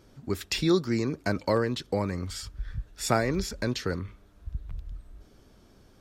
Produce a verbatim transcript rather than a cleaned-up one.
with teal green and orange awnings, signs and trim.